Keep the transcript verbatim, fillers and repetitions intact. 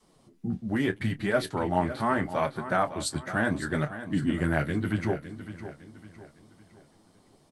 we at P P S for a long time thought that that was the trend. You're gonna you're gonna have individual individual individual